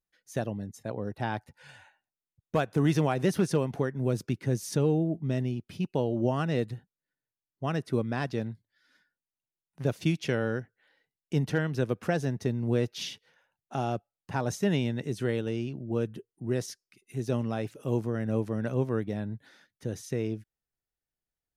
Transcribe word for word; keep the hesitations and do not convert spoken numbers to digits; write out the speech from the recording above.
settlements that were attacked. But the reason why this was so important was because so many people wanted wanted to imagine the future in terms of a present in which a Palestinian Israeli would risk his own life over and over and over again to save